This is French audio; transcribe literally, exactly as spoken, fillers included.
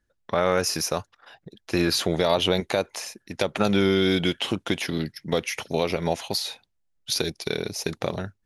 Ouais, ouais, c'est ça. T'es sont ouverts H vingt-quatre et t'as plein de, de trucs que tu, tu, bah, tu trouveras jamais en France. Ça va être, euh, ça va être pas mal.